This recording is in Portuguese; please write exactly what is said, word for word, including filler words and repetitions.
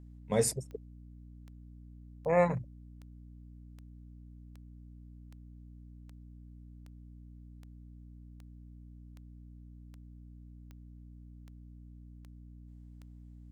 Mas se você- é,